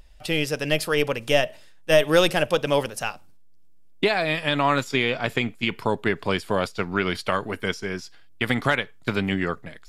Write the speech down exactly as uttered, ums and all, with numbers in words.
opportunities that the Knicks were able to get that really kind of put them over the top. Yeah, and, and honestly, I think the appropriate place for us to really start with this is giving credit to the New York Knicks.